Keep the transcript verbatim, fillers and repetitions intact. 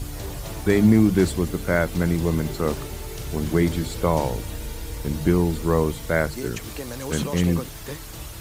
They knew this was the path many women took when wages stalled and bills rose faster than any